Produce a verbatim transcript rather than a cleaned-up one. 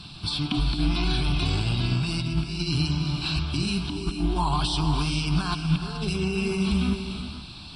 Wash away my pain.